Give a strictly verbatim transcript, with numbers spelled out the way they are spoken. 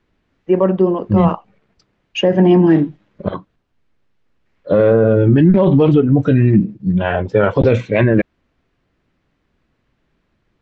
دي برضو مم. نقطة شايفة ان هي مهمة. آه. آه، من النقط برضو اللي ممكن يعني تاخدها في عين